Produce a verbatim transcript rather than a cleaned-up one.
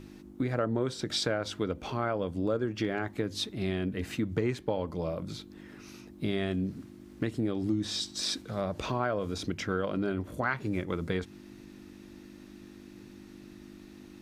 We had our most success with a pile of leather jackets and a few baseball gloves, and making a loose uh, pile of this material and then whacking it with a baseball.